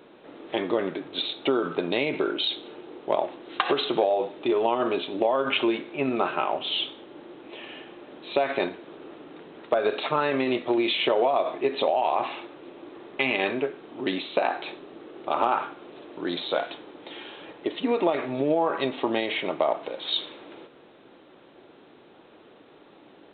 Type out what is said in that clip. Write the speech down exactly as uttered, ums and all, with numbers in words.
and going to disturb the neighbors, well, first of all, the alarm is largely in the house. Second, by the time any police show up, it's off and reset. Aha, reset. If you would like more information about this,